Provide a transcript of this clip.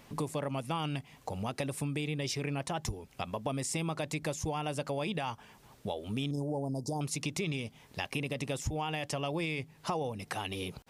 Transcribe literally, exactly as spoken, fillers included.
Kufa Ramadhan kwa mwaka elfu mbili na ishirini na tatu, ambapo amesema katika suala za kawaida waumini huwa wanajaa msikitini, lakini katika suala ya Tarawih hawaonekani.